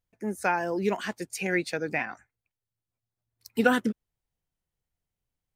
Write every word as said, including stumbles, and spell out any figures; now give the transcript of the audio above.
reconcile. You don't have to tear each other down. You don't have to